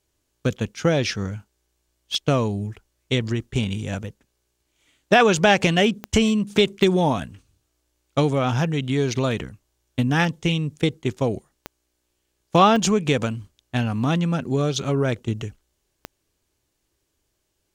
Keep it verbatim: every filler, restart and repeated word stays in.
but the treasurer stole every penny of it. That was back in eighteen fifty-one, over a hundred years later. In nineteen fifty-four, funds were given and a monument was erected